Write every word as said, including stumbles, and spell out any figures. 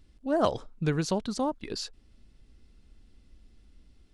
Well, the result is obvious.